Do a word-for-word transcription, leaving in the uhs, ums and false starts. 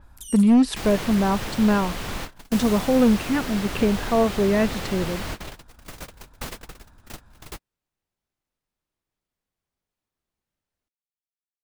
The news spread from mouth to mouth, until the whole encampment became powerfully agitated.